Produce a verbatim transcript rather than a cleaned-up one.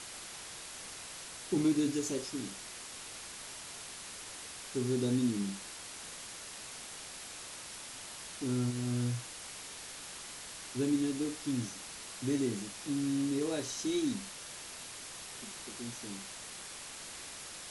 O mil duzentos e dezessete não. Deixa eu ver o da menina. Hum, da menina deu quinze. Beleza. Hum, eu achei... Estou pensando.